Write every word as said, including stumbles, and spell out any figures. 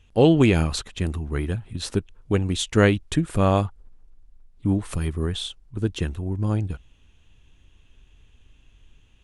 All we ask, gentle reader, is that when we stray too far, you will favour us with a gentle reminder.